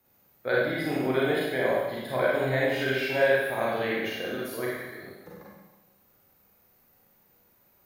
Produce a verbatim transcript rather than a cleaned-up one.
Bei diesen wurde nicht mehr auf die teuren Hensche Schnellfahrdrehgestelle zurückgegriffen.